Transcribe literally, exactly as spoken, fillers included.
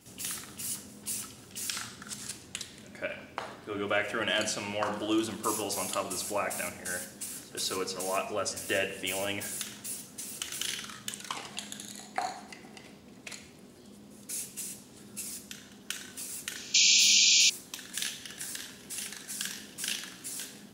Okay, we'll go back through and add some more blues and purples on top of this black down here, just so it's a lot less dead feeling.